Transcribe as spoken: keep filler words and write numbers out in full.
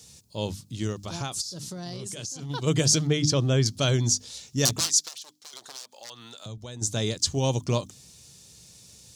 of Europe, perhaps. That's the phrase. We'll get some, we'll get some meat on those bones. Yeah, great special program coming up on uh, Wednesday at twelve o'clock.